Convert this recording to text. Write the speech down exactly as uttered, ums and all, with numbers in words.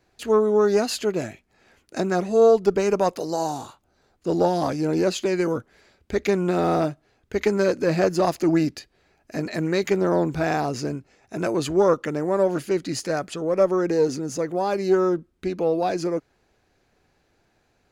That's where we were yesterday. And that whole debate about the law, the law, you know, yesterday they were picking uh, picking the, the heads off the wheat and, and making their own paths. And, and that was work. And they went over fifty steps or whatever it is. And it's like, why do your people, why is it okay?